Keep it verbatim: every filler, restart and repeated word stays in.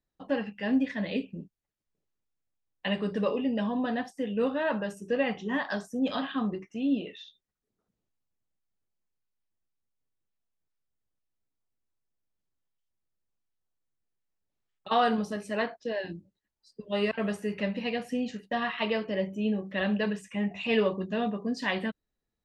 في الكلام دي خنقتني. انا كنت بقول ان هما نفس اللغة، بس طلعت لا، الصيني ارحم بكتير. اه المسلسلات صغيرة، بس كان في حاجة صيني شفتها حاجة وتلاتين والكلام ده، بس كانت حلوة، كنت ما بكونش عايزاها.